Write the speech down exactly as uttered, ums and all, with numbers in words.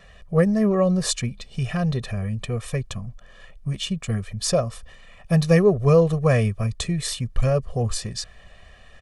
When they were on the street, he handed her into a phaeton, which he drove himself, and they were whirled away by two superb horses.